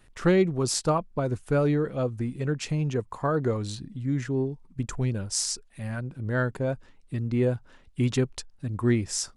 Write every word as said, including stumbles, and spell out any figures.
Trade was stopped by the failure of the interchange of cargoes usual between us and America, India, Egypt, and Greece.